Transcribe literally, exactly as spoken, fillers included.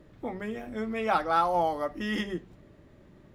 ผมไม่ไม่อยากลาออกอะพี่